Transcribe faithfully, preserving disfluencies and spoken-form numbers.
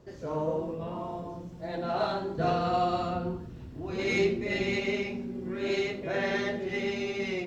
So long and undone, weeping, repenting.